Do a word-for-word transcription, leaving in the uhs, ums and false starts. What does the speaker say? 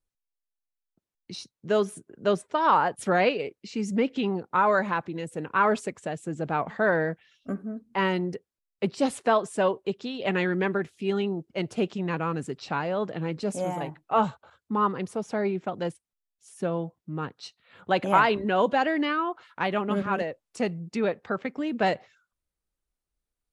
she, those, those thoughts, right? She's making our happiness and our successes about her. Mm-hmm. And it just felt so icky. And I remembered feeling and taking that on as a child. And I just yeah. was like, oh, Mom, I'm so sorry you felt this so much. Like, yeah. I know better now. I don't know mm-hmm. how to, to do it perfectly, but